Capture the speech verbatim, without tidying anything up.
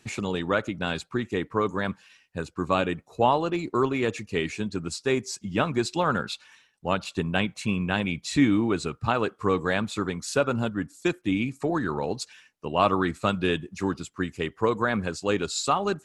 nationally recognized pre-K program has provided quality early education to the state's youngest learners. Launched in nineteen ninety-two as a pilot program serving seven hundred fifty four-year-olds, the lottery-funded Georgia's pre-K program has laid a solid